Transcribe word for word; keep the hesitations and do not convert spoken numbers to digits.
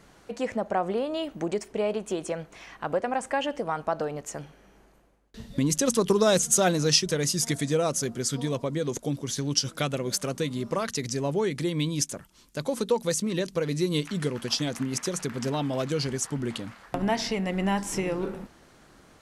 Каких направлений будет в приоритете? Об этом расскажет Иван Подойницын. Министерство труда и социальной защиты Российской Федерации присудило победу в конкурсе лучших кадровых стратегий и практик деловой игре «Министр». Таков итог восьми лет проведения игр, уточняют в Министерстве по делам молодежи республики. В нашей номинации